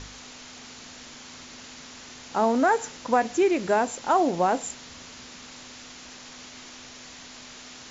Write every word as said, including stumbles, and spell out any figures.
А у нас в квартире газ, а у вас?